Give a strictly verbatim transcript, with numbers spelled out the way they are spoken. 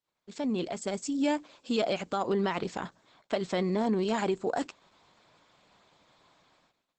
الفن الأساسية هي إعطاء المعرفة، فالفنان يعرف أكثر